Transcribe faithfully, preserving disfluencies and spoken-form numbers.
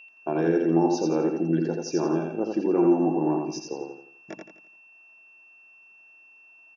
L'area rimossa dalla ripubblicazione raffigura un uomo con una pistola.